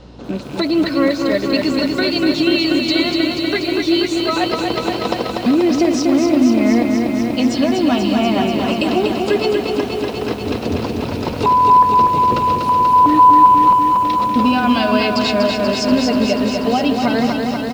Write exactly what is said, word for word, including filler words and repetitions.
My friggin' car started because the friggin' key is jammed. The friggin' key started. I'm gonna start swearing here. It's hurting my hand. Like, it won't friggin'. I'll be on my way to Charlotte as soon as I can get this bloody car.